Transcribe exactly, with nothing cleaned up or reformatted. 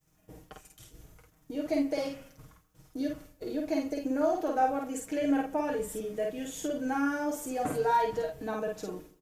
You can take you you can take note of our disclaimer policy that you should now see on slide number two.